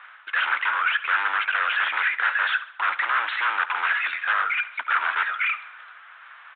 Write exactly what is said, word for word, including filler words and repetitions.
Dispositivos que han demostrado ser ineficaces continúan siendo comercializados y promovidos.